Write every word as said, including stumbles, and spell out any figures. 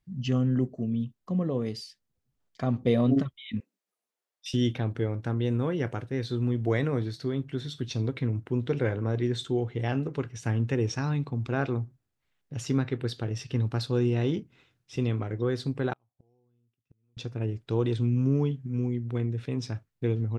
John Lucumi, ¿cómo lo ves? Campeón Uh, también. Sí, campeón también, ¿no? Y aparte de eso es muy bueno. Yo estuve incluso escuchando que en un punto el Real Madrid estuvo ojeando porque estaba interesado en comprarlo. Lástima que pues parece que no pasó de ahí. Sin embargo, es un pelado, mucha trayectoria, es un muy, muy buen defensa, de los mejores.